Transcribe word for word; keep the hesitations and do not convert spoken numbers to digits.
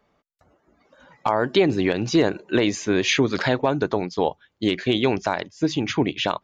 而电子元件类似数字开关的动作也可以用在资讯处理上。